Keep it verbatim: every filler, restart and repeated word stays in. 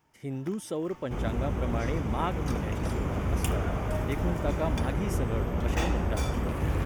हिंदू सौर पंचांगाप्रमाणें माघ म्हयन्याची सुरवात आसता, देखून ताका 'माघी संगंड' अशेंय म्हण्टात.